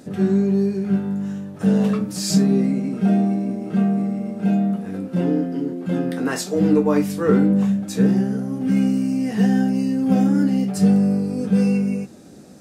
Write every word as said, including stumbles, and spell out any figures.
and C, and, and that's all the way through. Tell me how you want it to be.